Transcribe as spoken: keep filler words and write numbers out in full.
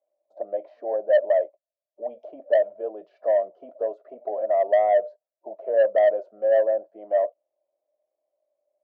to make sure that, like, we keep that village strong, keep those people in our lives who care about us, male and female.